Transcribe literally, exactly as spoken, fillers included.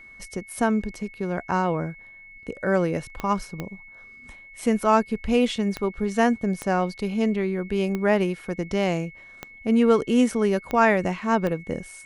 at some particular hour, the earliest possible, since occupations will present themselves to hinder your being ready for the day, and you will easily acquire the habit of this.